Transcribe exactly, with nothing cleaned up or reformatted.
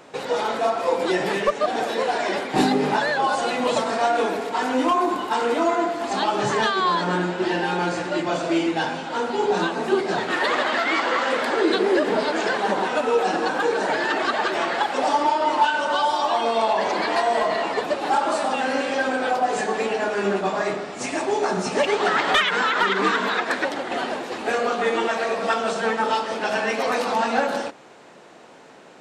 Ano yun? Ano yun? Sa Pangasinan, iba naman, iba naman sa iba sabihin nila, ang tutan, ang tutan. Ang tutan, ang tutan. Totoo mo, totoo, totoo. Tapos pag narinig ka naman ng babae, sabihin ka naman ng babae, sikabutan, sikabutan. Pero pag may mga tagapangmas na nakarinig ka, ay,